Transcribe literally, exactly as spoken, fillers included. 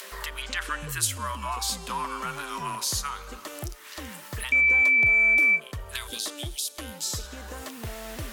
to be different if this were a lost daughter rather than a lost son. And there was no response.